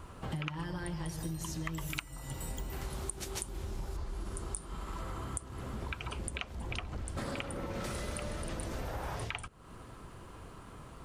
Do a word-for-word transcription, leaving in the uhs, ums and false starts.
An ally has been slain.